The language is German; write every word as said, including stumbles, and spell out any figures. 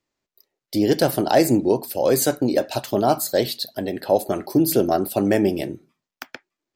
Die Ritter von Eisenburg veräußerten ihr Patronatsrecht an den Kaufmann Kunzelmann von Memmingen.